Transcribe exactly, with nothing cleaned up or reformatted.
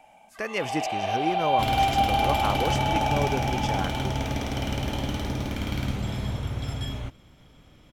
Ten je vždycky s hlínou a musí si to trocha vošpliknout do hličáku.